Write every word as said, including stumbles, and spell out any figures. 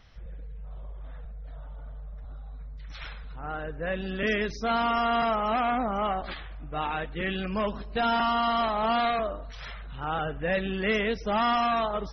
هذا اللي صار بعد المختار، هذا اللي صار